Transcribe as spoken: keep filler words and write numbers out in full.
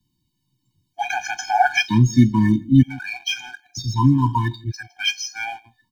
Unter Vertrag stand sie bei ihrer Handschrift in Zusammenarbeit mit dem Regisseur